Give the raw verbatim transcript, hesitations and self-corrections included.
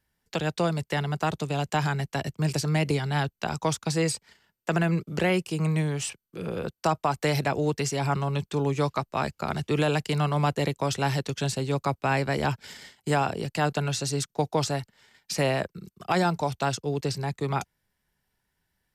toimittajana mä tartun vielä tähän, että, että miltä se media näyttää, koska siis tämmöinen breaking news-tapa tehdä uutisiahan on nyt tullut joka paikkaan. Että Ylelläkin on omat erikoislähetyksensä joka päivä ja, ja, ja käytännössä siis koko se, se ajankohtaisuutisnäkymä